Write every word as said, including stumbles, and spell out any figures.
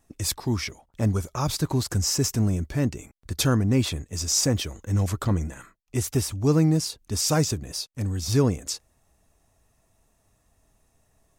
is crucial, and with obstacles consistently impending, determination is essential in overcoming them. It's this willingness, decisiveness, and resilience